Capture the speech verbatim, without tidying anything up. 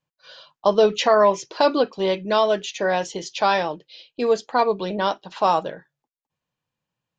Although Charles publicly acknowledged her as his child, he was probably not the father.